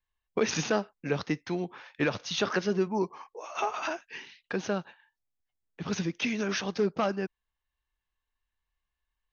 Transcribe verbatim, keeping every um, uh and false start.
Ouais, c'est ça, leurs tétons et leurs t-shirts comme ça debout. Ouah, comme ça. Et après, ça fait qu'une chante pas.